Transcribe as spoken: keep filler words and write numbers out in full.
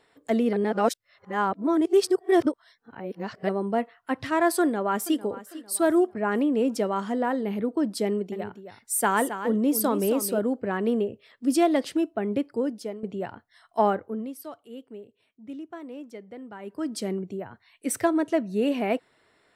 अली रन्ना दौश नवंबर अठारह सौ नवासी को स्वरूप रानी ने जवाहरलाल नेहरू को जन्म दिया। साल उन्नीस सौ में स्वरूप रानी ने विजय लक्ष्मी पंडित को जन्म दिया और उन्नीस सौ एक में दिलीपा ने जद्दन बाई को जन्म दिया। इसका मतलब ये है